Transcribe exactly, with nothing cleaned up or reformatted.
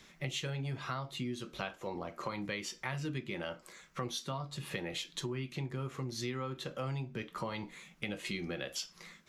and showing you how to use a platform like Coinbase as a beginner from start to finish to where you can go from zero to owning Bitcoin in a few minutes.